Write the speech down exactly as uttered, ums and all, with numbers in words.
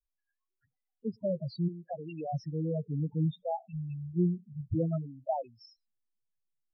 Esta datación tardía se debe a que no consta en ningún diploma del país.